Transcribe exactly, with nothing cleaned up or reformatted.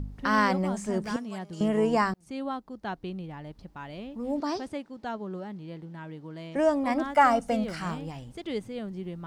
อ่านหนังสือพิมพ์นี้หรือยังเซวากุตาเป็นนี่ได้เลยဖြစ်ပါတယ်รู้ไหมเรื่องนั้นกลายเป็นข่าวใหญ่